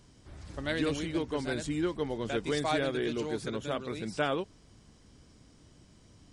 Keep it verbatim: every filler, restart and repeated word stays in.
Yo sigo convencido, como consecuencia de lo que se nos ha presentado,